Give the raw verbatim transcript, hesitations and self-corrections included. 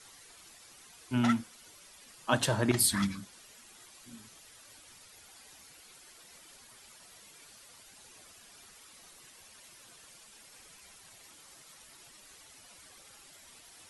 हम्म। अच्छा, हरीश।